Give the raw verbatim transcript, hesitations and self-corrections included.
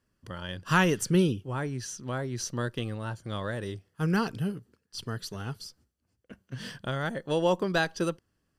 Brian. Hi, it's me. Why are you Why are you smirking and laughing already? I'm not. No, smirks, laughs. All right. Well, welcome back to the